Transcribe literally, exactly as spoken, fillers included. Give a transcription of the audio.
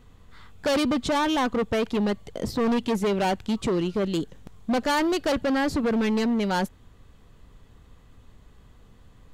करीब चार लाख रुपए कीमत सोने के जेवरात की चोरी कर ली। मकान में कल्पना सुब्रमण्यम निवास